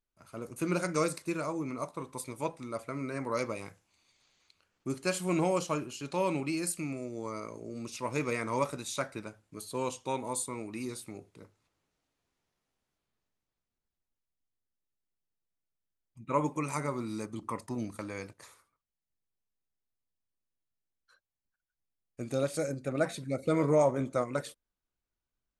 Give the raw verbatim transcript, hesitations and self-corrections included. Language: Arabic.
خلي- الفيلم ده خد جوائز كتير قوي، من اكتر التصنيفات للافلام ان هي مرعبه يعني. ويكتشفوا ان هو شي- شيطان وليه اسم و- ومش راهبه، يعني هو واخد الشكل ده بس هو شيطان اصلا وليه اسم وبتاع. ضربوا كل حاجه بال... بالكرتون، خلي بالك. انت مالكش انت مالكش في الافلام الرعب، انت مالكش.